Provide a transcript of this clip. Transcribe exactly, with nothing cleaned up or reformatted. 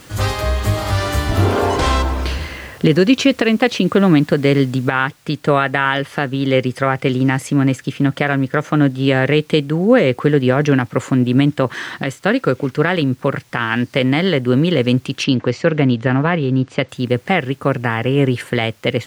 Le dodici e trentacinque è il momento del dibattito ad Alphaville. Ritrovate Lina Simoneschi Finocchiaro al microfono di Rete due e quello di oggi è un approfondimento eh, storico e culturale importante. Nel duemilaventicinque si organizzano varie iniziative per ricordare e riflettere